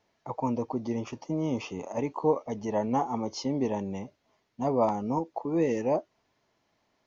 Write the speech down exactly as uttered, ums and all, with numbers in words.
Akunda kugira inshuti nyinshi ariko agirana amakimbirane n'abantu kubera